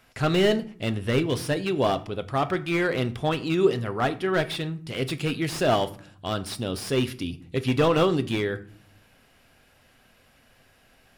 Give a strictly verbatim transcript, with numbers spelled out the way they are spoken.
Come in and they will set you up with the proper gear and point you in the right direction to educate yourself on snow safety. If you don't own the gear,